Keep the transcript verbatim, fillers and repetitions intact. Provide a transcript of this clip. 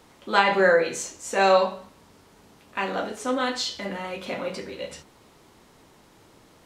libraries. So I love it so much and I can't wait to read it.